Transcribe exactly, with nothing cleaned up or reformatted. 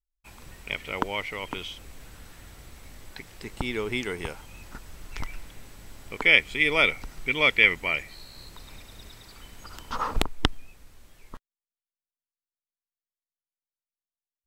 after I wash off this taquito heater here. Okay, see you later. Good luck to everybody.